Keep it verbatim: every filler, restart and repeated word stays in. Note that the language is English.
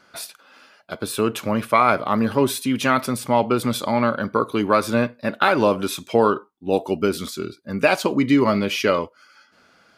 Episode twenty-five. I'm your host, Steve Johnson, small business owner and Berkeley resident, and I love to support local businesses. And that's what we do on this show.